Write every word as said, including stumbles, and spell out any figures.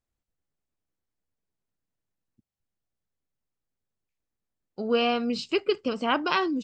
ومش فكرة كم ساعات بقى،